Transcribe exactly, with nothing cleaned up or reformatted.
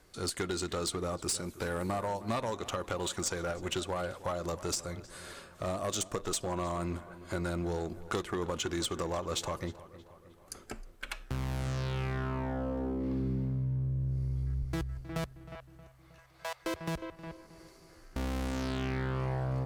as good as it does without the synth there, and not all not all guitar pedals can say that, which is why why I love this thing. Uh, I'll just put this one on, and then we'll go through a bunch of these with a lot less talking.